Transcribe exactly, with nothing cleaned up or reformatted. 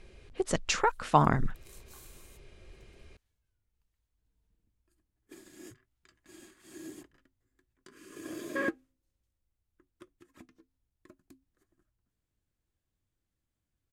It's a truck farm.